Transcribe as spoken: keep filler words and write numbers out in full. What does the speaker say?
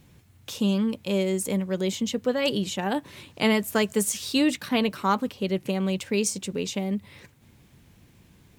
King is in a relationship with Aisha, and it's like this huge kind of complicated family tree situation.